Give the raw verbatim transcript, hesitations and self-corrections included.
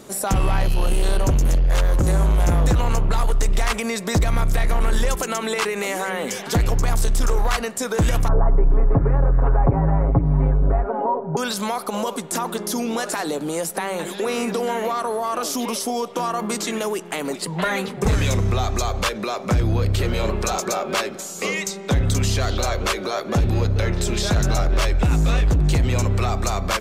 I rifle hit them and air them out. Still on the block with the gang and this bitch got my back on the left and I'm letting it hang. Draco bouncing to the right and to the left. I like the glizzy better cause I got aim. Back em up, bullets mark him up. He talking too much, I left me a stain. We ain't doing water, water, shooters full throttle, bitch. You know we aim at your brain. Kill me on the block, block, baby, block, baby. What? Kill me on the block, block, baby. thirty-two shot Glock, baby, Glock, baby. What? thirty-two shot Glock, baby. Kill me on the block, block, baby.